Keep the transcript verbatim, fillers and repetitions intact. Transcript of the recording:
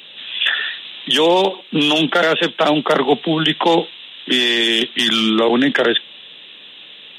Yo nunca he aceptado un cargo público eh, y la única vez